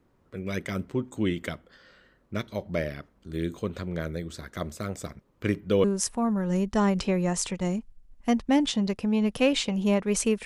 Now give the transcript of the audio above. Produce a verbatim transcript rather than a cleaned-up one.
เป็นรายการพูดคุยกับนักออกแบบหรือคนทำงานในอุตสาหกรรมสร้างสรรค์ผลิตโดย who formerly dined here yesterday and mentioned a communication he had received